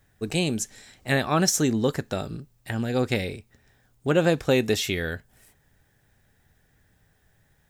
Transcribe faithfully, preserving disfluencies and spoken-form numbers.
the games, and I honestly look at them and I'm like, okay, what have I played this year?